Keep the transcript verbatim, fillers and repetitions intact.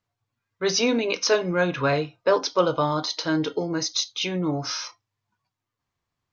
Resuming its own roadway, Belt Boulevard turned almost due north.